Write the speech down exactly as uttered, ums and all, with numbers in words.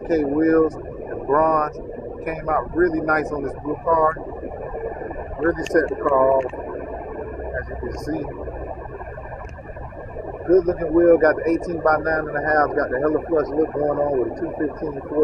K wheels and bronze. Came out really nice on this blue car. Really set the car off, as you can see. Good looking wheel, got the eighteen by nine and a half, got the hella flush look going on with a two fifteen Ford